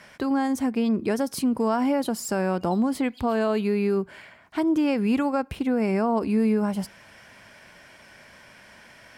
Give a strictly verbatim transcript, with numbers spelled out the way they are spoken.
동안 사귄 여자친구와 헤어졌어요. 너무 슬퍼요. 유유. 한디의 위로가 필요해요. 유유 하셨어요.